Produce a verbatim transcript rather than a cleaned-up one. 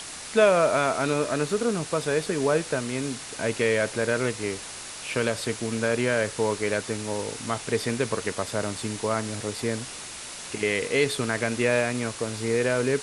Claro, a, a no- a nosotros nos pasa eso, igual también hay que aclararle que yo la secundaria es como que la tengo más presente porque pasaron cinco años recién, que es una cantidad de años considerable,